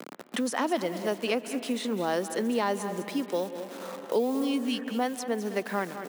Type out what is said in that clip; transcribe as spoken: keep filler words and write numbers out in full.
It was evident that the execution was, in the eyes of the people, only the commencement of the carnival.